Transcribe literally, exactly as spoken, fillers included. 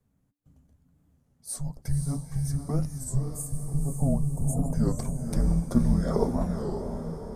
Su actividad principal es como aún como teatro, que nunca lo he dejado.